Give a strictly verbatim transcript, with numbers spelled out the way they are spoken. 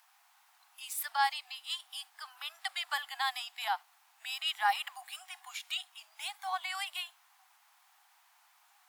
इस बारी मिगी एक मिंट भी बलगना नहीं पिया। मेरी राइड बुकिंग की पुष्टि इन्ने तौले होई गई।